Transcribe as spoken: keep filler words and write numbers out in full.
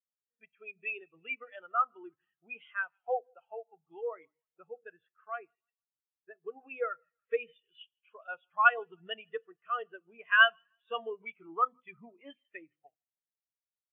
between being a believer and a non-believer. We have hope, the hope of glory, the hope that is Christ. That when we are faced uh, trials of many different kinds, that we have someone we can run to who is faithful.